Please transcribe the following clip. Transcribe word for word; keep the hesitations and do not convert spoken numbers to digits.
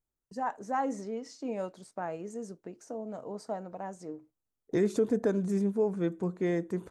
Já, já existe em outros países o Pix ou, não- ou só é no Brasil? Eles estão tentando desenvolver porque tem